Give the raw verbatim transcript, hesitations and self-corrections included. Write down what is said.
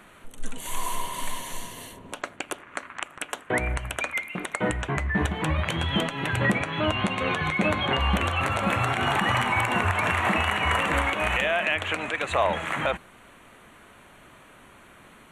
Air action big assault.